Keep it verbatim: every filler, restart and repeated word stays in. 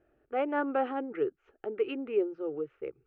They number hundreds, and the Indians are with them.